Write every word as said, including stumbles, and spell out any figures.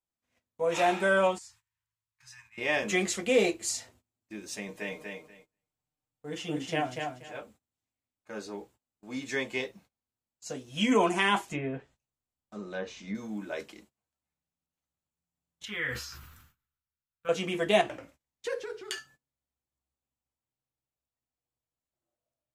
Boys and girls. Because in the end, Drinks for Geeks do the same thing. thing, thing. We're issuing a challenge. challenge. Yep. Because we drink it. So you don't have to. Unless you like it. Cheers. Don't you be for death.